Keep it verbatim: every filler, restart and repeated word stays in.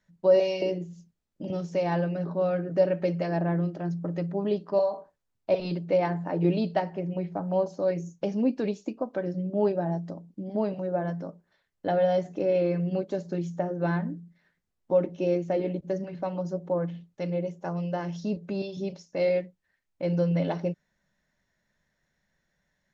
Puedes, no sé, a lo mejor de repente agarrar un transporte público e irte a Sayulita, que es muy famoso, es, es muy turístico, pero es muy barato, muy, muy barato. La verdad es que muchos turistas van porque Sayulita es muy famoso por tener esta onda hippie, hipster, en donde la gente